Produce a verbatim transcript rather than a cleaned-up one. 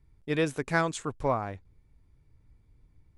It is the Count's reply.